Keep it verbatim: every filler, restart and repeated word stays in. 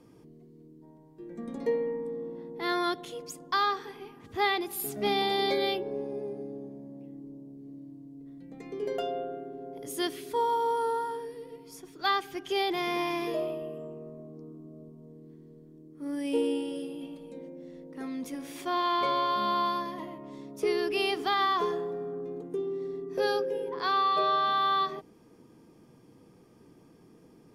And what keeps our planet spinning is the force of life beginning. We've come too far to give up who we are.